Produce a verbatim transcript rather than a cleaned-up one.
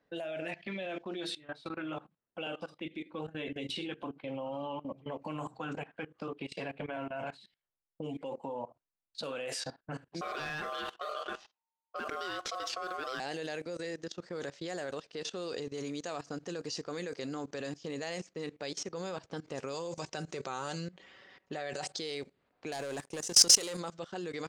La verdad es que me da curiosidad sobre los platos típicos de, de Chile porque no, no, no conozco al respecto. Quisiera que me hablaras un poco sobre eso. A lo largo de, de su geografía, la verdad es que eso eh, delimita bastante lo que se come y lo que no, pero en general en, en el país se come bastante arroz, bastante pan. La verdad es que, claro, las clases sociales más bajas lo que más